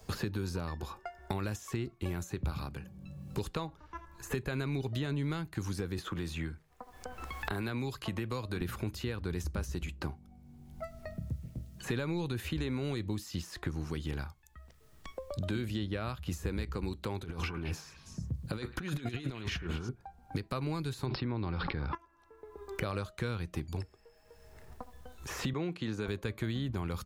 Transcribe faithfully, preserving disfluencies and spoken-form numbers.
Ces deux arbres, enlacés et inséparables. Pourtant, c'est un amour bien humain que vous avez sous les yeux. Un amour qui déborde les frontières de l'espace et du temps. C'est l'amour de Philémon et Baucis que vous voyez là. Deux vieillards qui s'aimaient comme au temps de leur jeunesse, avec plus de gris dans les cheveux, mais pas moins de sentiments dans leur cœur. Car leur cœur était bon. Si bon qu'ils avaient accueilli dans leur